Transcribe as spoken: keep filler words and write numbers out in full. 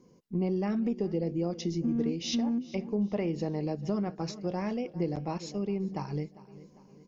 Nell'ambito della diocesi di Brescia è compresa nella zona pastorale della Bassa Orientale.